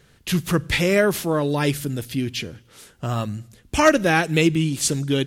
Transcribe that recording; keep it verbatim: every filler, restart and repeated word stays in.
to prepare for a life in the future. Um, part of that may be some good